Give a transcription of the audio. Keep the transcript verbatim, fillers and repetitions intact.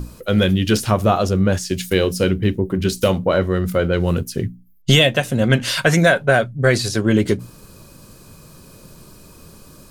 And then you just have that as a message field so that people could just dump whatever info they wanted to. Yeah, definitely. I mean, I think that that raises a really good